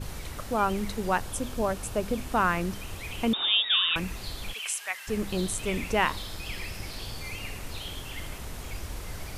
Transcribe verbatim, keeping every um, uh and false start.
clung to what supports they could find and on, expecting instant death.